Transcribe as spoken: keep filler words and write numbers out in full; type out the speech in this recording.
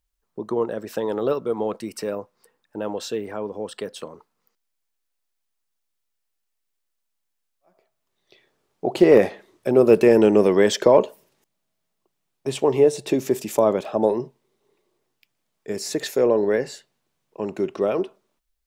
We'll go into everything in a little bit more detail, and then we'll see how the horse gets on. Okay, another day and another race card. This one here is a two fifty-five at Hamilton. It's a six furlong race on good ground.